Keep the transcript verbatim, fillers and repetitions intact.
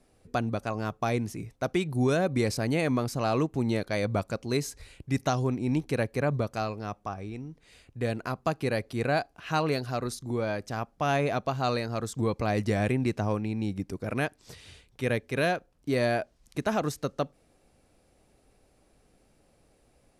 depan bakal ngapain sih. Tapi gue biasanya emang selalu punya kayak bucket list di tahun ini kira-kira bakal ngapain dan apa kira-kira hal yang harus gue capai, apa hal yang harus gue pelajarin di tahun ini gitu. Karena kira-kira ya kita harus tetap